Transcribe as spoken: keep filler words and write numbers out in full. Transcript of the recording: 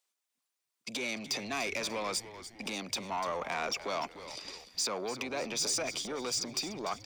game tonight as well as the game tomorrow as well. So we'll do that in just a sec. You're listening to Locked